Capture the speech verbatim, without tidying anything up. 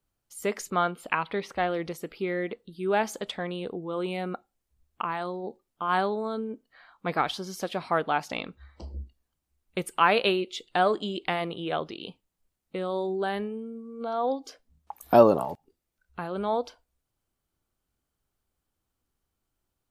Six months after Skylar disappeared, U S Attorney William Isle, Islen, oh my gosh, this is such a hard last name. It's I H L E N E L D. Ilenald? Ilenald. Ilenald?